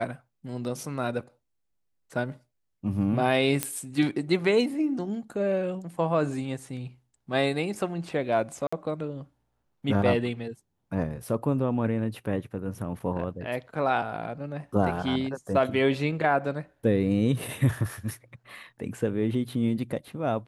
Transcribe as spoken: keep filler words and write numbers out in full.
cara. Não danço nada, sabe? Uhum. Mas de, de vez em nunca um forrozinho assim. Mas nem sou muito chegado, só quando me Ah, pedem mesmo. é, só quando a morena te pede pra dançar um forró, daí É tu- claro, né? Tem que Claro, tem que. saber o gingado, né? Tem. Tem que saber o jeitinho de cativar,